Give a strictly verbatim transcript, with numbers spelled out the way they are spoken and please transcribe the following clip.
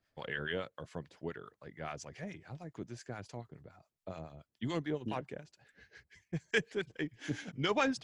area are from Twitter. Like guys like, hey, I like what this guy's talking about. Uh, you want to be on the yeah. podcast? they, nobody's